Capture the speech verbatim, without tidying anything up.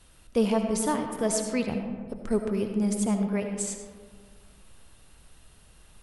They have besides less freedom, appropriateness, and grace.